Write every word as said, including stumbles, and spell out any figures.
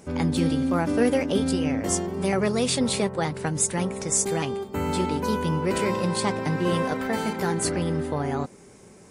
and Judy for a further eight years. Their relationship went from strength to strength, Judy keeping Richard in check and being a perfect on-screen foil.